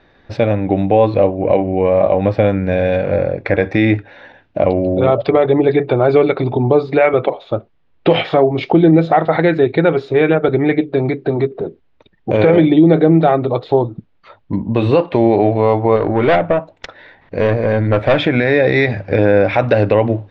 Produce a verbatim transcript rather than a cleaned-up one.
مثلا جمباز او او او مثلا آه، كاراتيه او. لا، بتبقى جميله جدا. عايز اقول لك الجمباز لعبه تحفه تحفه، ومش كل الناس عارفه حاجه زي كده، بس هي لعبه جميله جدا جدا جدا، وبتعمل آه، ليونه جامده عند الاطفال. بالظبط. و- و- و- ولعبه آه، ما فيهاش اللي هي ايه، آه، حد هيضربه،